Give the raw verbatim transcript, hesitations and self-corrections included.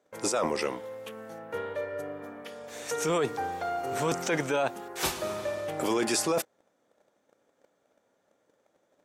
Замужем. Тонь, вот тогда. Владислав